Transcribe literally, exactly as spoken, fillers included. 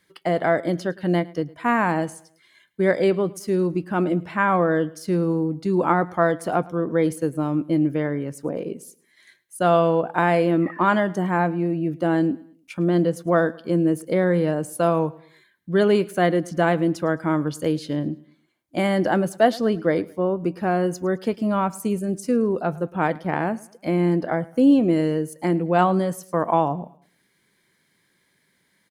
at our interconnected past, we are able to become empowered to do our part to uproot racism in various ways. So I am honored to have you. You've done tremendous work in this area. So really excited to dive into our conversation. And I'm especially grateful because we're kicking off season two of the podcast, and our theme is "And Wellness for All."